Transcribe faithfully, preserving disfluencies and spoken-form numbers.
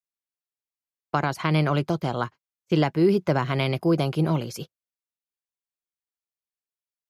Paras hänen oli totella, sillä pyyhittävä hänen ne kuitenkin olisi.